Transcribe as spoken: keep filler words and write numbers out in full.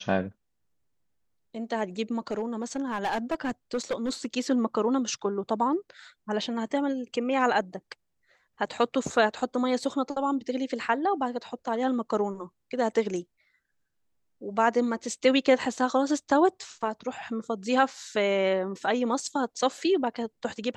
مش عارف. انت هتجيب مكرونه مثلا على قدك، هتسلق نص كيس المكرونه مش كله طبعا، علشان هتعمل كميه على قدك. هتحطه في هتحط ميه سخنه طبعا بتغلي في الحله، وبعد كده تحط عليها المكرونه كده هتغلي. وبعد ما تستوي كده تحسها خلاص استوت، فتروح مفضيها في في اي مصفى هتصفي، وبعد كده تروح تجيب